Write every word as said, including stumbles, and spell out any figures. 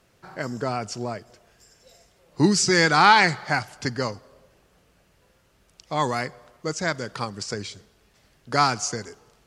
I am God's light. Who said I have to go? All right, let's have that conversation. God said it.